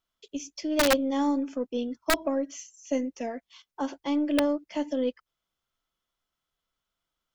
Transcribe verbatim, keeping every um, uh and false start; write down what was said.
is today known for being Hobart's centre of Anglo-Catholic